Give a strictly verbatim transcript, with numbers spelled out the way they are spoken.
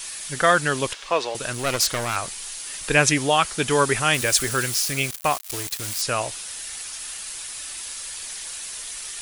The gardener looked puzzled and let us go out, but as he locked the door behind us, we heard him singing thoughtfully to himself.